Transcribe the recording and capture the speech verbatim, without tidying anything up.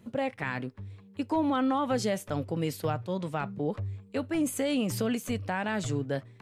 precário. E como a nova gestão começou a todo vapor, eu pensei em solicitar ajuda.